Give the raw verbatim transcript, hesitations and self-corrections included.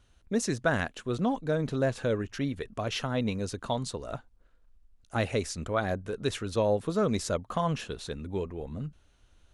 Missus Batch was not going to let her retrieve it by shining as a consoler. I hasten to add that this resolve was only subconscious in the good woman.